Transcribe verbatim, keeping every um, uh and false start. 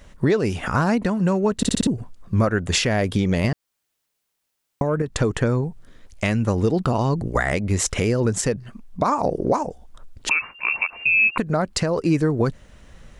"Really, I don't know what to do," muttered the Shaggy Man. Hard at Toto, and the little dog wagged his tail and said, "Bow, wow." Could not tell either what